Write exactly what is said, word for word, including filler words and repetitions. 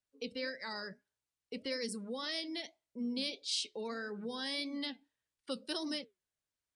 if there are, if there is one niche or one fulfillment